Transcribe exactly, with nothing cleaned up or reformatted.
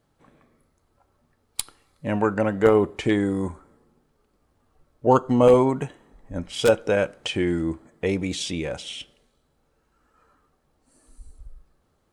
And we're going to go to work mode and set that to A B C S.